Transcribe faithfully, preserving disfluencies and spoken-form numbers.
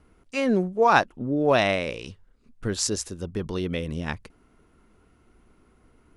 In what way? Persisted the bibliomaniac.